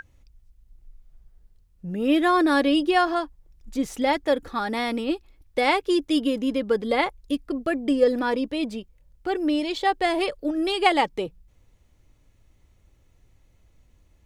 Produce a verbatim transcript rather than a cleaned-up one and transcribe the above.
में र्हाना रेही गेआ हा जिसलै तरखानै ने तैऽ कीती गेदी दे बदलै इक बड्डी अलमारी भेजी पर मेरे शा पैहे उन्ने गै लैते।